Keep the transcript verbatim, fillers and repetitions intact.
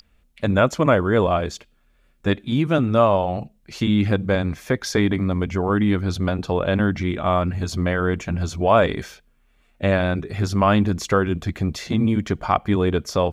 And that's when I realized that even though he had been fixating the majority of his mental energy on his marriage and his wife, and his mind had started to continue to populate itself